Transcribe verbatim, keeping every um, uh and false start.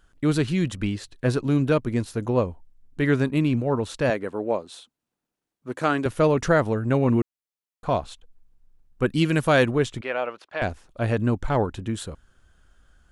It was a huge beast as it loomed up against the glow, bigger than any mortal stag ever was. The kind of fellow traveler no one would cost. But even if I had wished to get out of its path, I had no power to do so.